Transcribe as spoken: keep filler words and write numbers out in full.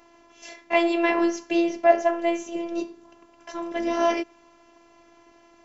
I need my own space, but sometimes you need company.